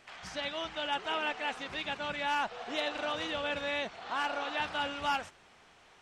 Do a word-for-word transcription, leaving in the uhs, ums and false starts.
Segundo en la tabla clasificatoria y el rodillo verde arrollando al Barça.